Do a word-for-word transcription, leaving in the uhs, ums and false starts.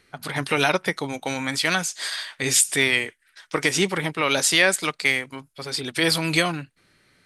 a, por ejemplo, el arte, como, como mencionas. Este, porque sí, por ejemplo, las I As, lo que, o sea, si le pides un guión.